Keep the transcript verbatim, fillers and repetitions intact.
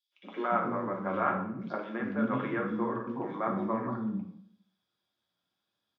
L'art del berguedà esmenta Gabriel Tor com l'amo del mar.